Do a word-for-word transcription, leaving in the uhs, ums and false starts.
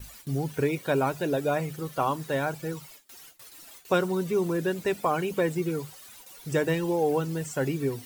मूं टे कलाक लॻाए हिकिड़ो तामु तयारु कयो, पर मुंहिंजी उमेदुनि ते पाणी पइजी वियो, जॾहिं उहो ओवन में सड़ी वियो।